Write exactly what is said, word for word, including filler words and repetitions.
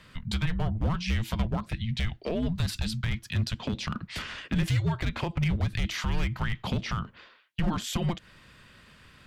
Do they reward you for the work that you do? All of this is baked into culture. And if you work at a company with a truly great culture, you are so much